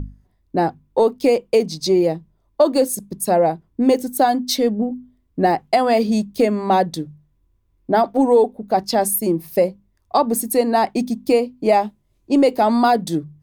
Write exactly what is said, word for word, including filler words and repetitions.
na oke ejije ya. O gosipụtara mmetụta nchegbu na enweghị ike mmadụ na mkpụrụ okwu kachasị mfe. Ọ bụ site na ikike ya ime ka mmadụ